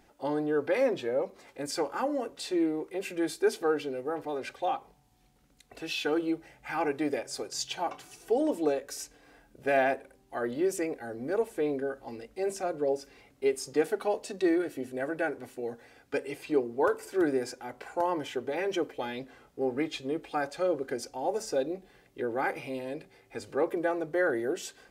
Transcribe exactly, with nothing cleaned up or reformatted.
on your banjo. And so I want to introduce this version of Grandfather's Clock to show you how to do that. So it's chocked full of licks that are using our middle finger on the inside rolls. It's difficult to do if you've never done it before, but if you'll work through this, I promise your banjo playing will reach a new plateau, because all of a sudden your right hand has broken down the barriers